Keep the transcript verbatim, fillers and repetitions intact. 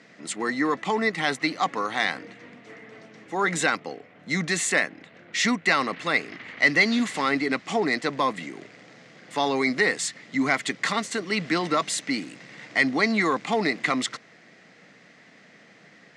where your opponent has the upper hand. For example, you descend, shoot down a plane, and then you find an opponent above you. Following this, you have to constantly build up speed, and when your opponent comes close,